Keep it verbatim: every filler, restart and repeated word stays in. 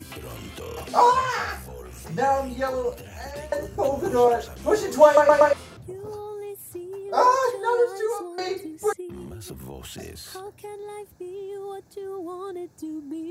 Ah! Now I'm yellow and polka dot. Push it twice. Ah, now there's two of me. Massive voices. How can life be what you want it to be?